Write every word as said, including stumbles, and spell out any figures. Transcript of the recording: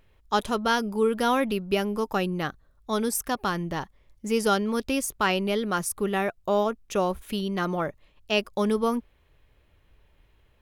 অথবা গুৰগাঁৱৰ দিব্যাংগ কন্যা অনুষ্কা পাণ্ডা, যি জন্মতেই স্পাইনেল মাস্কুলাৰ অ' ট্ৰ ফী নামৰ এক অনুবংশিক